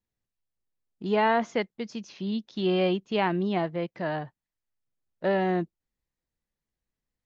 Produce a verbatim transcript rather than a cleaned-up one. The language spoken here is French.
Il y a cette petite fille qui a été amie avec euh, un